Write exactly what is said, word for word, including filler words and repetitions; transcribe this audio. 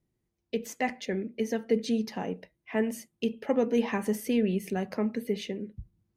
Its spectrum is of the G type, hence it probably has a Ceres-like composition.